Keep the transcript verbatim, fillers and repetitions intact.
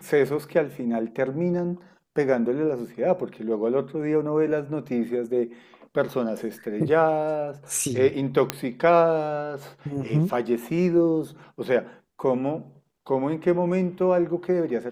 excesos que al final terminan pegándole a la sociedad, porque luego al otro día uno ve las noticias de personas estrelladas, eh, Sí. intoxicadas, eh, Ujú. fallecidos, o sea, ¿cómo, cómo en qué momento algo que debería ser